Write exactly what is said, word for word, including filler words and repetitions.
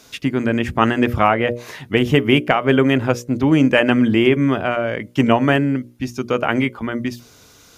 Und eine spannende Frage. Welche Weggabelungen hast denn du in deinem Leben äh, genommen, bis du dort angekommen bist,